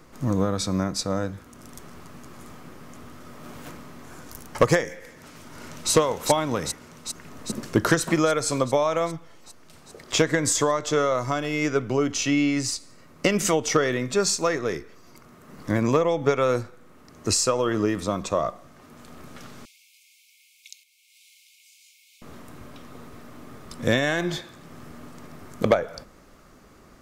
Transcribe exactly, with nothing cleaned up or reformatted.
More lettuce on that side. Okay, so finally, the crispy lettuce on the bottom, chicken, sriracha, honey, the blue cheese, infiltrating just slightly, and a little bit of the celery leaves on top. And the bite.